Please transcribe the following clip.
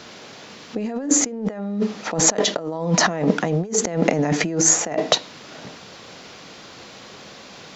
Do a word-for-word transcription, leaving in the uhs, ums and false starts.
We haven't seen them for such a long time. I miss them and I feel sad.